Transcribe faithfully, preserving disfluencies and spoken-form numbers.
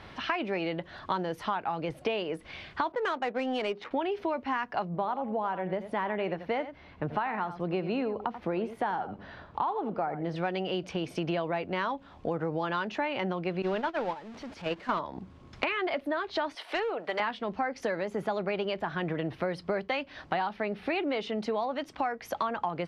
hydrated on those hot August days. Help them out by bringing in a twenty-four pack of bottled water this Saturday the fifth, and Firehouse will give you a free sub. Olive Garden is running a tasty deal right now. Order one entree and they'll give you another one to take home. And it's not just food. The National Park Service is celebrating its one hundred and first birthday by offering free admission to all of its parks on August